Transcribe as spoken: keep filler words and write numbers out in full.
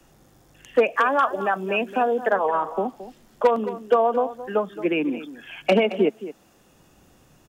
se haga una mesa de trabajo con todos los gremios. Es decir,